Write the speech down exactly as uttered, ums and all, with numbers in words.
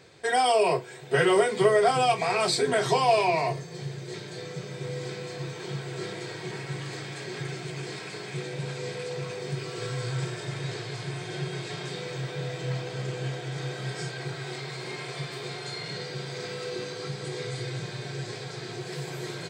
Pero dentro de nada, más y mejor.